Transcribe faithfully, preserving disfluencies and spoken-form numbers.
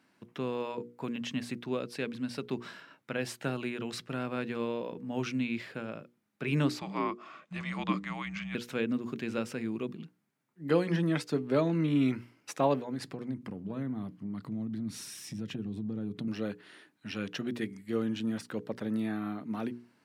To konečne situácia, aby sme sa tu prestali rozprávať o možných prínosoch a nevýhodách geoinžinierstva. Jednoducho tie zásahy urobili. Geoinžinierstvo je veľmi, stále veľmi sporný problém a ako mohli by sme si začať rozoberať o tom, že, že čo by tie geoinžinierské opatrenia mali